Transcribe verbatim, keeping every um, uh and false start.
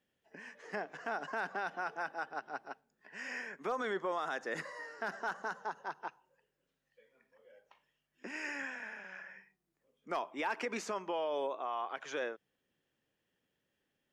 Veľmi mi pomáhate. No, ja keby som bol uh, akože